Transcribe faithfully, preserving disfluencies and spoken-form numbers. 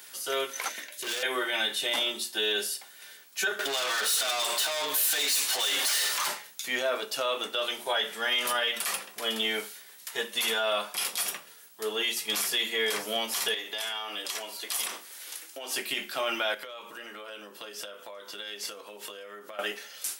So today we're going to change this trip lever style tub faceplate. If you have a tub that doesn't quite drain right when you hit the uh, release, you can see here it won't stay down. It wants to keep wants to keep coming back up. We're going to go ahead and replace that part today, so hopefully everybody